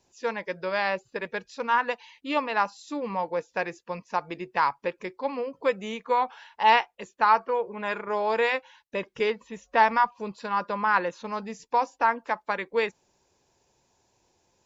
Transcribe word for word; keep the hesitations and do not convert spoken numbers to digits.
che doveva essere personale, io me la assumo questa responsabilità, perché comunque dico è, è stato un errore perché il sistema ha funzionato male, sono disposta anche a fare questo.